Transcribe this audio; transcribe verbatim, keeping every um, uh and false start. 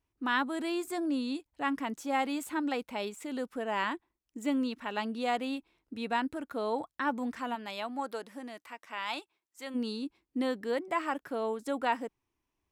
माबोरै जोंनि रांखान्थियारि सामलायथाय सोलोफोरा जोंनि फालांगियारि बिबानफोरखौ आबुं खालामनायाव मदद होनो थाखाय जोंनि नोगोद दाहारखौ जौगाहो